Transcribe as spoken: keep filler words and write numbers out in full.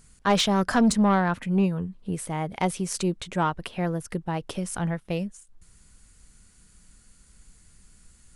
"I shall come tomorrow afternoon," he said as he stooped to drop a careless goodbye kiss on her face.